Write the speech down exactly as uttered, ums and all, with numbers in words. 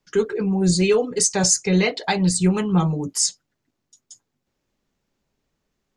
Stück im Museum ist das Skelett eines jungen Mammuts.